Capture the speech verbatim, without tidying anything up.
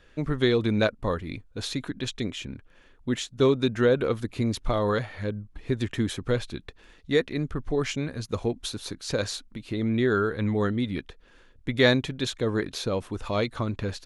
prevailed in that party, a secret distinction, which, though the dread of the king's power had hitherto suppressed it, yet in proportion as the hopes of success became nearer and more immediate, began to discover itself with high contest